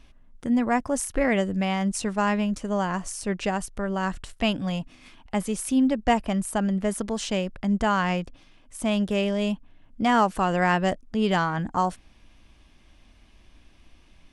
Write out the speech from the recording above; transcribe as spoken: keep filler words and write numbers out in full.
than the reckless spirit of the man surviving to the last. Sir Jasper laughed faintly as he seemed to beckon some invisible shape, and died, saying gaily, "Now, Father Abbot, lead on. I'll